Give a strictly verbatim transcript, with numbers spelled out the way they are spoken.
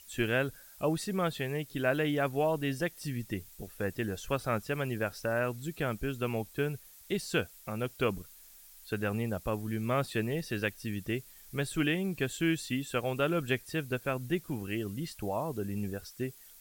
Turel a aussi mentionné qu'il allait y avoir des activités pour fêter le soixantième anniversaire du campus de Moncton, et ce, en octobre. Ce dernier n'a pas voulu mentionner ces activités, mais souligne que ceux-ci seront dans l'objectif de faire découvrir l'histoire de l'université